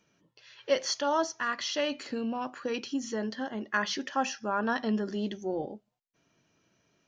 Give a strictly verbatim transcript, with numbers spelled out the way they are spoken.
It stars Akshay Kumar, Preity Zinta and Ashutosh Rana in the lead role.